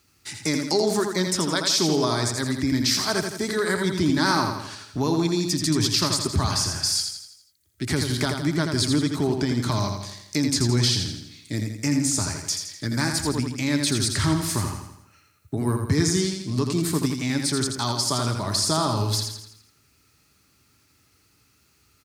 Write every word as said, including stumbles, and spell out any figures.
and over-intellectualize everything and try to figure everything out. What we need to do is trust the process, because we've got, we've got this really cool thing called intuition and insight, and that's where the answers come from. When we're busy looking for the answers outside of ourselves,